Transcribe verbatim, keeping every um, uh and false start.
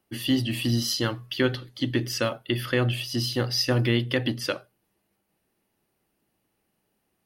Fils du physicien Piotr Kipetsa et frère du physicien Sergueï Kapitsa.